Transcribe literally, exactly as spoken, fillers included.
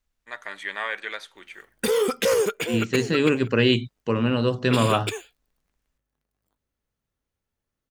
Una canción, a ver, yo la escucho. Y estoy seguro que por ahí por lo menos dos temas va.